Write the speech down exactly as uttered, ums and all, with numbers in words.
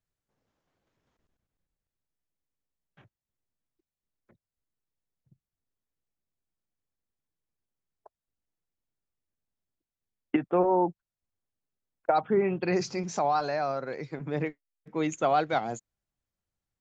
ये तो काफी इंटरेस्टिंग सवाल है, और मेरे को इस सवाल पे